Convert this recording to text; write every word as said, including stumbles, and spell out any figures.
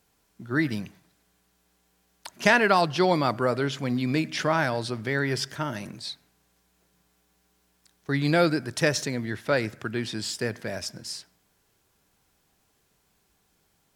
greeting. Count it all joy, my brothers, when you meet trials of various kinds. For you know that the testing of your faith produces steadfastness.